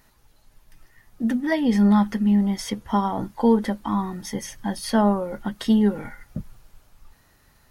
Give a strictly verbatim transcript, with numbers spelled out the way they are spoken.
The blazon of the municipal coat of arms is Azure, a Kiever.